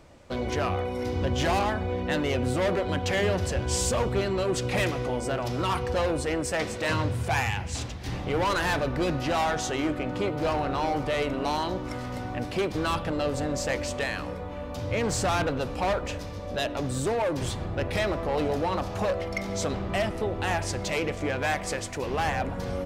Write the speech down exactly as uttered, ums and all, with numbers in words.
jar. The jar and the absorbent material to soak in those chemicals that'll knock those insects down fast. You want to have a good jar so you can keep going all day long and keep knocking those insects down. Inside of the part that absorbs the chemical, you'll want to put some ethyl acetate if you have access to a lab,